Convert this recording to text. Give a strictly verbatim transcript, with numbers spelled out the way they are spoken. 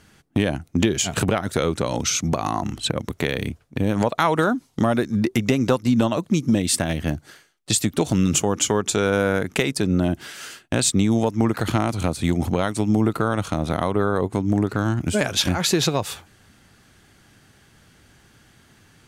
Ja, dus ja. gebruikte auto's, bam, zo oké. Uh, wat ouder, maar de, de, ik denk dat die dan ook niet meestijgen. Het is natuurlijk toch een soort, soort uh, keten. Uh, als nieuw wat moeilijker gaat, dan gaat de jong gebruikt wat moeilijker. Dan gaat de ouder ook wat moeilijker. Dus, nou ja, de schaarste is eraf.